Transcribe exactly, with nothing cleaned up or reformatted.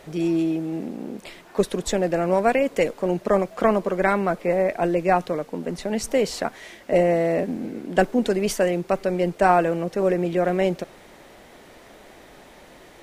di costruzione della nuova rete con un cronoprogramma che è allegato alla convenzione stessa. Eh, dal punto di vista dell'impatto ambientale un notevole miglioramento.